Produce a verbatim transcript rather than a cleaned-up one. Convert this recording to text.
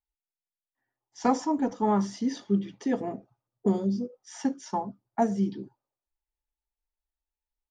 cinq cent quatre-vingt-six rue du Théron, onze, sept cents, Asile